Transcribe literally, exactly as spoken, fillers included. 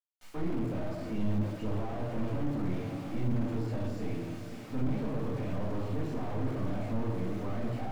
Freedom Fest in July twenty twenty-three in Memphis, Tennessee. The main panel was Rich Lowry from National Review, Brian Capp.